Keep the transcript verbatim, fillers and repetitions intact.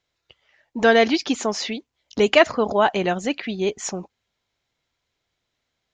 Dans la lutte qui s'ensuit, les quatre rois et leurs écuyers sont